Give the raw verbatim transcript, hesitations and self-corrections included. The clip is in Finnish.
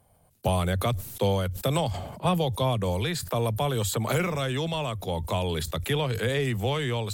ja katsoo, että no, avokado on listalla paljon se, herra jumala, kun on kallista. Kilo ei voi olla,